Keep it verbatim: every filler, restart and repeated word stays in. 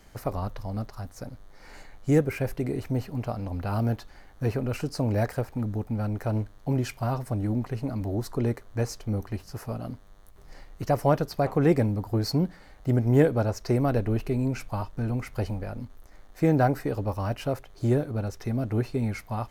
Referat dreihundertdreizehn. Hier beschäftige ich mich unter anderem damit, welche Unterstützung Lehrkräften geboten werden kann, um die Sprache von Jugendlichen am Berufskolleg bestmöglich zu fördern. Ich darf heute zwei Kolleginnen begrüßen, die mit mir über das Thema der durchgängigen Sprachbildung sprechen werden. Vielen Dank für Ihre Bereitschaft, hier über das Thema durchgängige Sprachbildung